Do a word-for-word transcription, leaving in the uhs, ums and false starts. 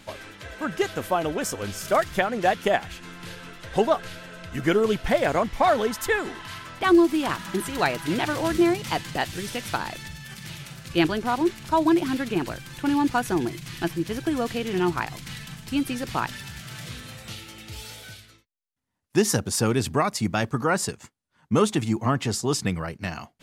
Forget the final whistle and start counting that cash. Hold up, you get early payout on parlays too. Download the app and see why it's never ordinary at Bet three sixty-five. Gambling problem? Call one eight hundred gambler. twenty-one plus only. Must be physically located in Ohio. T and C's apply. This episode is brought to you by Progressive. Most of you aren't just listening right now.